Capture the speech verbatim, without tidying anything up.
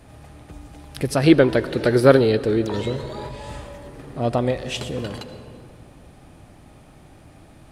Keď sa hýbem, tak to tak zrnie, je to vidno, že? Ale tam je ešte jeden.